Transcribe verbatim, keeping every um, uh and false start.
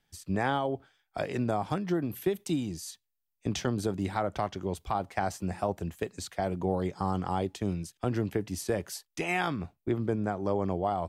It's now uh, in the one hundred fifties in terms of the How to Talk to Girls podcast in the health and fitness category on iTunes. one hundred fifty-six. Damn, we haven't been that low in a while.